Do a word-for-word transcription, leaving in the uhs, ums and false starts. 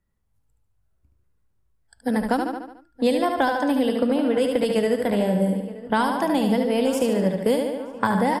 வணக்கம். எல்லா பிரார்த்தனைகளுக்குமே விடை கிடைக்கிறது கிடையாது. பிரார்த்தனைகள் வேலை செய்வதற்கு அதை